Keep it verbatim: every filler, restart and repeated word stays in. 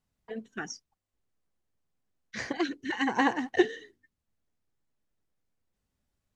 Tanto faz.